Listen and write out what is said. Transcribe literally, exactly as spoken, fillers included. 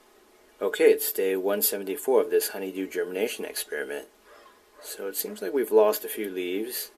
Okay, it's day one seventy-four of this honeydew germination experiment. So it seems like we've lost a few leaves.